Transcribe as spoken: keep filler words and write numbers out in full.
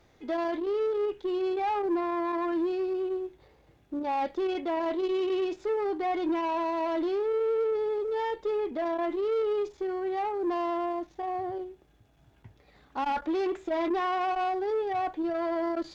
Daryk jaunoji, neatidarysiu berneli, neatidarysiu jaunasai. Aplink senelį apjos